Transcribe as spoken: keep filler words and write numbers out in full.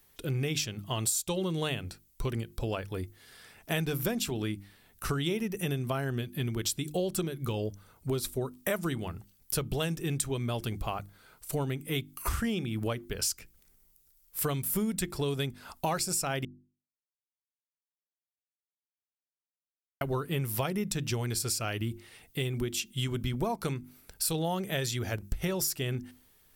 a nation on stolen land, putting it politely, and eventually created an environment in which the ultimate goal was for everyone to blend into a melting pot, forming a creamy white bisque. From food to clothing, our society were invited to join a society in which you would be welcome so long as you had pale skin